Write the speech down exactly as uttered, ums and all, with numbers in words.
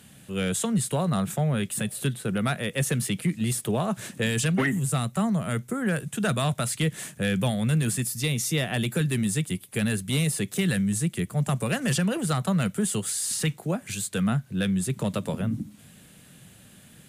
euh, son histoire, dans le fond, euh, qui s'intitule tout simplement euh, S M C Q, l'histoire. Euh, j'aimerais oui. vous entendre un peu, là, tout d'abord, parce que, euh, bon, on a nos étudiants ici à, à l'école de musique et qui connaissent bien ce qu'est la musique contemporaine, mais j'aimerais vous entendre un peu sur c'est quoi, justement, la musique contemporaine.